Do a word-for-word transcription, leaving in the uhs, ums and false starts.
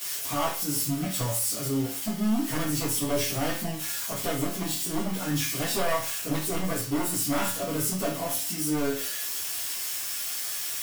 Part des Mythos. Also mhm. kann man sich jetzt darüber streiten, ob da wirklich irgendein Sprecher damit irgendwas Böses macht, aber das sind dann oft diese